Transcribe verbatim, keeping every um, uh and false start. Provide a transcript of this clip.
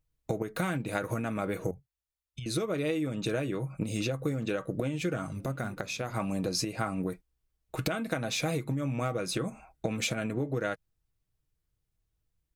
obwe kandi hariho n'amabeho. Izooba lyayeyongyerayo nihiija kweyongyera kugwa enjura mpaka nka shaaha mwenda z'ihangwe. Kutandika na shaaha ikumi omu mwabazyo omushana nibwo gura